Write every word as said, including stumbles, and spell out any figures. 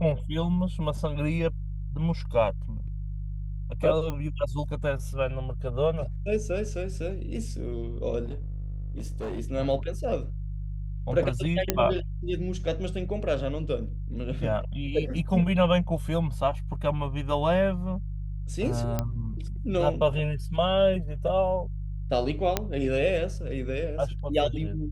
com filmes, uma sangria de moscato. Aquela bebida azul que até se vê no Mercadona. Sei, sei, sei, sei. Isso, olha, isso, tá- isso não é mal pensado. Por acaso Compras eu isso, tenho uma pá. garrafinha de moscato, mas tenho que comprar, já não tenho. Mas- Yeah. E, e combina bem com o filme, sabes? Porque é uma bebida leve, Sim, sim. ahm, dá Não, para rir-se mais e tal. tal e qual. A ideia é essa, a ideia é essa. Acho que pode E há ser ali giro.